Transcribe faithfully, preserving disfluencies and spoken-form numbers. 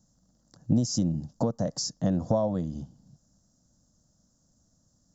Nissin, Kotex, and Huawei.